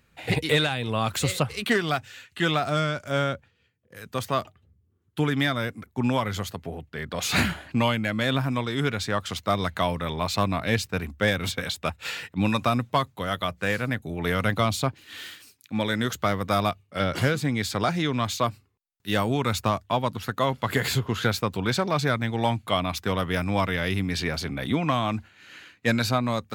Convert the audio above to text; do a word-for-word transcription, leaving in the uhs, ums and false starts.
Eläinlaaksossa. Kyllä, kyllä. Öö, öö, Tuosta tuli mieleen, kun nuorisosta puhuttiin tuossa noin, ja meillähän oli yhdessä jaksossa tällä kaudella sana Esterin perseestä. Ja mun on tää nyt pakko jakaa teidän ja kuulijoiden kanssa. Mä olin yksi päivä täällä Helsingissä lähijunassa, ja uudesta avatusta kauppakeskuksesta tuli sellaisia niin kuin lonkkaan asti olevia nuoria ihmisiä sinne junaan. Ja ne sanoi, että